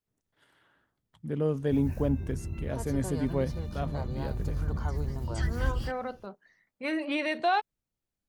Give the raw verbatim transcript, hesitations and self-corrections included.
de los delincuentes que hacen ese 파지가 tipo de 영향을 estafas vía 제일 큰 날면 teléfono. 앞으로 가고 있는 거야. 장난 깨버렸다. 이, 이 de todas